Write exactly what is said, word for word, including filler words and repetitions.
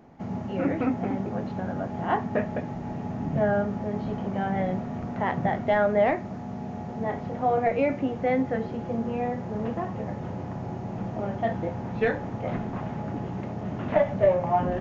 ears, and which none of us have. Um, then she can go ahead and pat that down there. And that should hold her earpiece in so she can hear when we talk to her. Want to test it? Sure. Okay. Testing one.